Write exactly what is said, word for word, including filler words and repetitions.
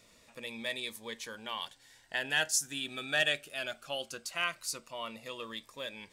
happening, many of which are not. And that's the mimetic and occult attacks upon Hillary Clinton